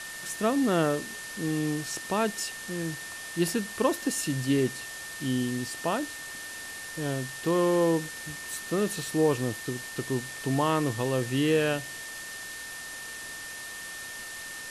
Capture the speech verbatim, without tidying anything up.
Странно м, спать, м, если просто сидеть и не спать, э, то становится сложно, такой туман в голове.